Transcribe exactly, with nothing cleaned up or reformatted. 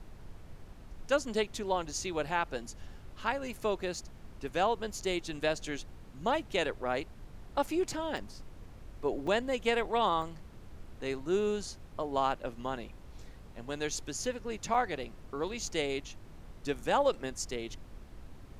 Doesn't take too long to see what happens. Highly focused, development stage investors might get it right a few times, but when they get it wrong, they lose a lot of money. And when they're specifically targeting early stage, development stage